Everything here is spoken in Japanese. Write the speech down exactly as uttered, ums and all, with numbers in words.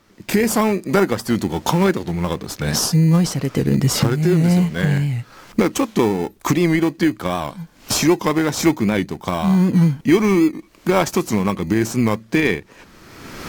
計算誰かしてるとか考えたこともなかったですね。すごいされてるんですよね。されてるんですよね。えー、だからちょっとクリーム色っていうか、白壁が白くないとか、うんうん、夜が一つのなんかベースになって、